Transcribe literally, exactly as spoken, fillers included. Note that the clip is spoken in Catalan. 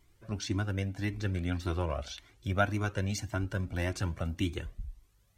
aproximadament tretze milions de dòlars i va arribar a tenir setanta empleats en plantilla.